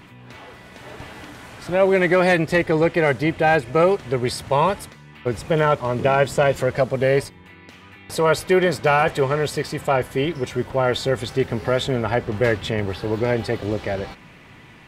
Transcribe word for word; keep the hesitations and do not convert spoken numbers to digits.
So now we're going to go ahead and take a look at our deep dives boat, the Response. It's been out on dive site for a couple days. So our students dive to one hundred sixty-five feet, which requires surface decompression in a hyperbaric chamber. So we'll go ahead and take a look at it.